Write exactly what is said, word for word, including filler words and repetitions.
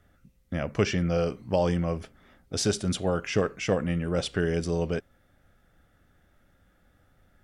you know, pushing the volume of assistance work, short, shortening your rest periods a little bit.